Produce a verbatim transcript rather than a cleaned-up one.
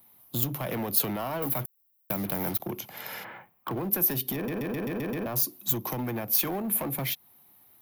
super emotional und verkaufe damit dann ganz gut. Grundsätzlich gilt, dass so Kombinationen von verschiedenen